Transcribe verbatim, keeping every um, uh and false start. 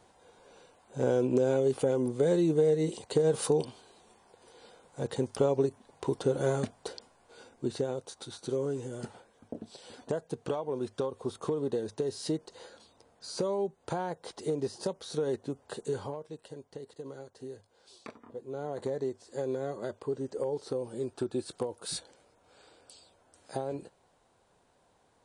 And now if I'm very very careful, I can probably put her out without destroying her. That's the problem with Dorcus curvidens. They sit so packed in the substrate you, you hardly can take them out here. But now I get it, and now I put it also into this box. And